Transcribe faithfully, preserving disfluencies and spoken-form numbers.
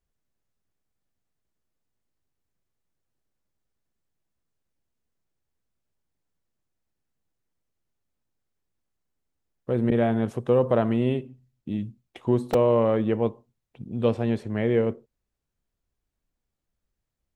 Pues mira, en el futuro para mí, y justo llevo dos años y medio